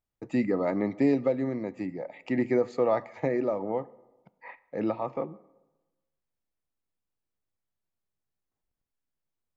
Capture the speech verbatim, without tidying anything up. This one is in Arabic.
نتيجة بقى، ننتقل بقى اليوم النتيجة. احكي لي كده بسرعة كده ايه الأخبار، ايه اللي حصل؟